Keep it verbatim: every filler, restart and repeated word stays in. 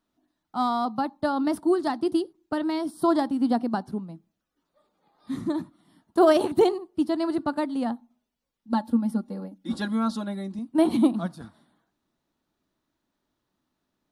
But uh, uh, मैं school जाती थी पर मैं सो जाती थी जाके बाथरूम में। तो एक दिन टीचर ने मुझे पकड़ लिया बाथरूम में सोते हुए। टीचर भी वहां सोने गई थी? नहीं। अच्छा।